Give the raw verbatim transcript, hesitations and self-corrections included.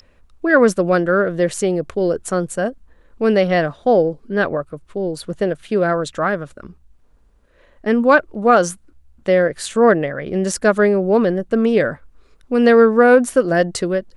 Where was the wonder of their seeing a pool at sunset, when they had a whole network of pools within a few hours' drive of them? And what was there extraordinary in discovering a woman at the Mere, when there were roads that led to it,